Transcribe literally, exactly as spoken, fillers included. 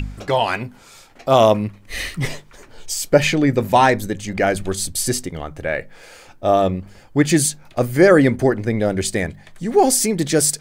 gone. Um, especially the vibes that you guys were subsisting on today. Um, which is a very important thing to understand. You all seem to just